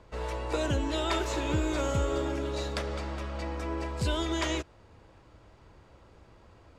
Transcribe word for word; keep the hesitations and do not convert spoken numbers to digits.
But I know to run.